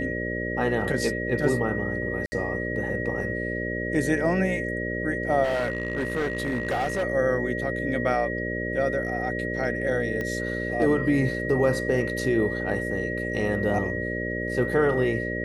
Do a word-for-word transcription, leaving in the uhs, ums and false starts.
I know. It, it blew my mind when I saw the headline. Is it only re, uh, referred to Gaza, or are we talking about the other uh, occupied areas? Um, it would be the West Bank too, I think. And um, so currently,